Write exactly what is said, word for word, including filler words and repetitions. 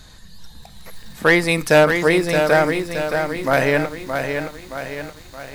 Freezing time, freezing time, freezing time, right here, right here, right here.